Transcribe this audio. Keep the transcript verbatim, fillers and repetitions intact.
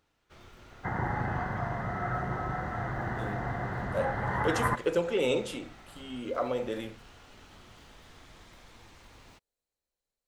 É. Eu, tive, eu tenho um cliente que a mãe dele